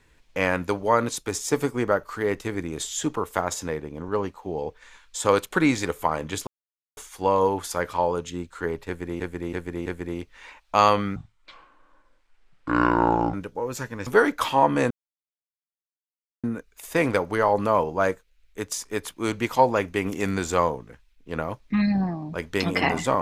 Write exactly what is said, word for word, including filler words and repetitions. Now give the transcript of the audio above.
And the one specifically about creativity is super fascinating and really cool. So it's pretty easy to find. Just like flow, psychology, creativity, creativity, creativity. Um, and what was I going to say? A very common thing that we all know. Like it's it's it would be called like being in the zone. You know, mm, like being okay. in the zone.